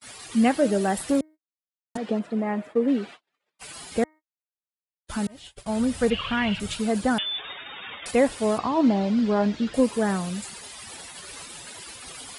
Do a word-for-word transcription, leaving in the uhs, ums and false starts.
Nevertheless, there against a man's belief. There punished only for the crimes which he had done. Therefore all men were on equal grounds.